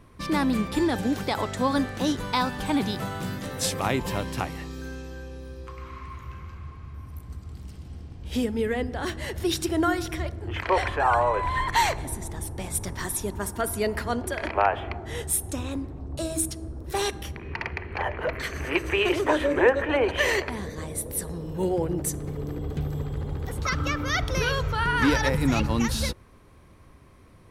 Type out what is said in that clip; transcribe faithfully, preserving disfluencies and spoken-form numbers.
gleichnamigen Kinderbuch der Autorin A L Kennedy. Zweiter Teil. Hier, Miranda. Wichtige Neuigkeiten. Spuck's aus. Es ist das Beste passiert, was passieren konnte. Was? Stan ist weg. Wie, wie ist das möglich? Er reist zum Mond. Es klappt ja wirklich. Super. Wir erinnern uns...